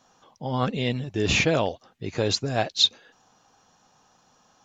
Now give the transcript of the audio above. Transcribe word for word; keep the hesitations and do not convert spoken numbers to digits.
on in this shell, because that's